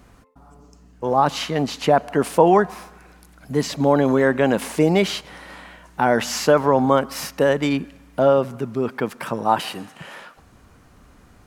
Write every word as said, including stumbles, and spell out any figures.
Colossians chapter four. This morning we are going to finish our several month study of the book of Colossians.